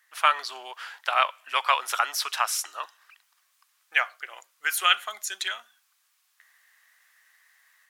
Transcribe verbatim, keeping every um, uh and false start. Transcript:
anfangen, so da locker uns ranzutasten, ne? Ja, genau. Willst du anfangen, Cynthia?